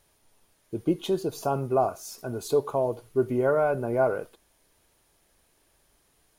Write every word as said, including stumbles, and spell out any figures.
The beaches of San Blas and the so-called Riviera Nayarit.